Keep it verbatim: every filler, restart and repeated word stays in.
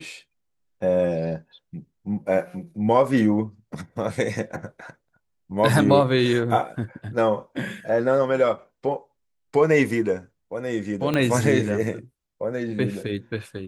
É, m- é, Move You. Move You. Móvel. Ah, não. É, não, não, melhor. Pô- Pônei Vida. Pônei Vida. Pônei Vida. Vida. Pônei Vida. Perfeito, perfeito.